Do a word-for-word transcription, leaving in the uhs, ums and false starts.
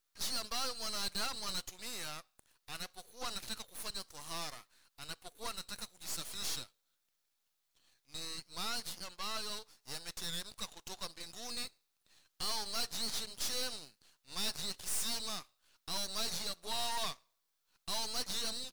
njia ambayo mwanadamu anatumia anapokuwa anataka kufanya tahara, anapokuwa anataka kujisafisha, ni maji ambayo yameteremka kutoka mbinguni, au maji ya chemchemu, maji ya kisima, au maji ya bwawa, au maji ya mto.